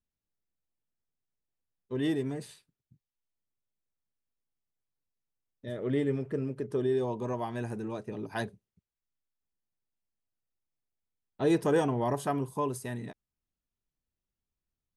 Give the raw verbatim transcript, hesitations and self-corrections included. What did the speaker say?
قولي لي ماشي. يعني قولي لي، ممكن ممكن تقولي لي واجرب اعملها دلوقتي ولا حاجه. اي طريقه، انا ما بعرفش اعمل خالص يعني.